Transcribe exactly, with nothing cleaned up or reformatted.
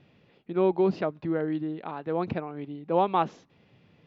you know go siam diu everyday ah that one cannot already that one must